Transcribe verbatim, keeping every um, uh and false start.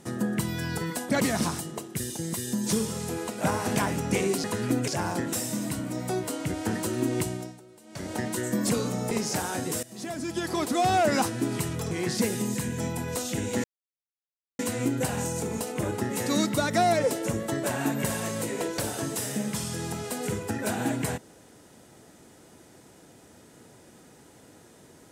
Très bien. Tout bagaille déjà tout déjà Jésus qui contrôle. Et Jésus tout bagaille.